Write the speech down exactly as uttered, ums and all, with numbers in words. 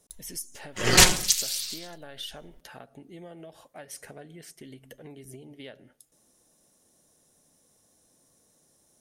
Es ist pervers, dass derlei Schandtaten immer noch als Kavaliersdelikt angesehen werden.